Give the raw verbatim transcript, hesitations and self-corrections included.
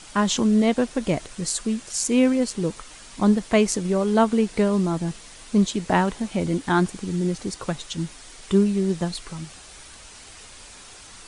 I shall never forget the sweet, serious look on the face of your lovely girl mother when she bowed her head in answer to the minister's question, "Do you thus promise?"